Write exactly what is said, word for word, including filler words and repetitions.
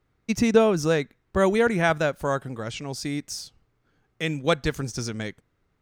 E T though is like, bro, we already have that for our congressional seats. And what difference does it make?